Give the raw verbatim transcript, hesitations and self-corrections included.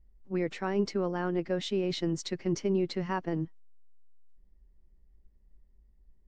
We're trying to allow negotiations to continue to happen.